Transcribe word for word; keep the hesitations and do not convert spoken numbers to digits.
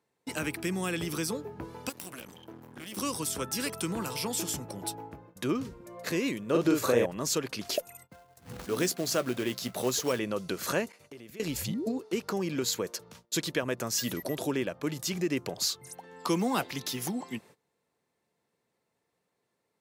Avec paiement à la livraison? Pas de problème. Le livreur reçoit directement l'argent sur son compte. deux. Créer une note de frais en un seul clic. Le responsable de l'équipe reçoit les notes de frais et les vérifie où et quand il le souhaite, ce qui permet ainsi de contrôler la politique des dépenses. Comment appliquez-vous une